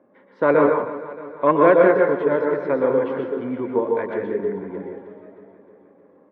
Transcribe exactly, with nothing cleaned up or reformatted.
سلام. آنقدر از کوچه است که سلامش رو دیر و با عجله میگوید.